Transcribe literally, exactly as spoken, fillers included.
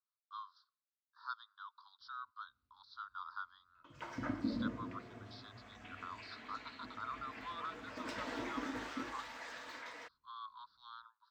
of having no culture, but also not having step over human shit to get in your house. I don't know what, this is something I was talking to uh, offline